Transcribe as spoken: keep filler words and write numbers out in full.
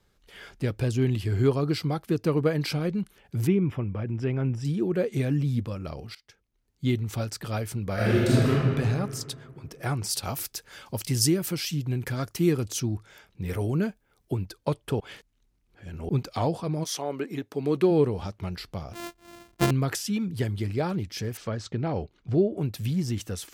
Der persönliche Hörergeschmack wird darüber entscheiden, wem von beiden Sängern sie oder er lieber lauscht. Jedenfalls greifen beide beherzt und ernsthaft auf die sehr verschiedenen Charaktere zu, Nerone und Otto. Und auch am Ensemble Il Pomodoro hat man Spaß. Maxim Jemjeljanitschew weiß genau, wo und wie sich das